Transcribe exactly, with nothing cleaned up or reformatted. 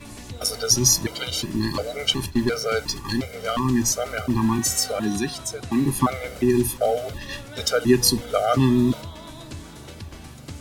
Also das ist wirklich eine Errungenschaft, die wir seit einigen Jahren jetzt haben. Wir haben damals zwanzig sechzehn angefangen, im B L V detailliert zu planen.